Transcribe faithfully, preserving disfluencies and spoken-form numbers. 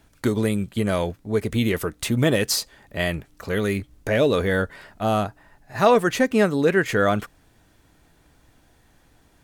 Googling, you know, Wikipedia for two minutes, and clearly Paolo here. Uh, however, checking on the literature on